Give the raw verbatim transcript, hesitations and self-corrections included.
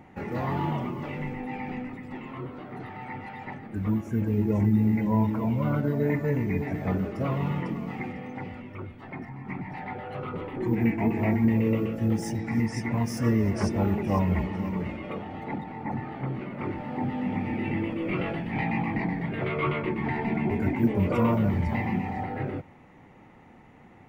Celui se l'est dormi encore moins de rêver, n'était pas le temps. Tout déprogrammé, tout si plus si pensé, n'était pas le temps. N'était plus content.